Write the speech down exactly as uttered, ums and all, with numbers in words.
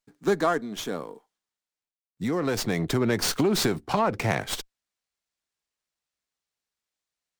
The Garden Show. You're listening to an exclusive podcast